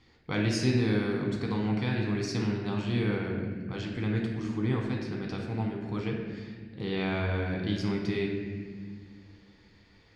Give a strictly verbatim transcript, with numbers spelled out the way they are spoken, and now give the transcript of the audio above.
Bah, laisser de en tout cas dans mon cas, ils ont laissé mon énergie, heu, bah, j'ai pu la mettre où je voulais en fait, la mettre à fond dans mes projets et heu et ils ont été